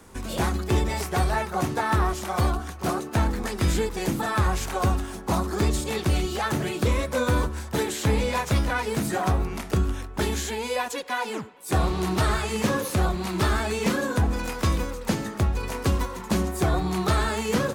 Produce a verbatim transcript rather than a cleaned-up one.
Як ти десь далеко, пташко, то так мені жити важко. Поклич тільки, я приїду. Пиши, я чекаю, цьом. Пиши, я чекаю, цьомаю, цьомаю. Цьомаю,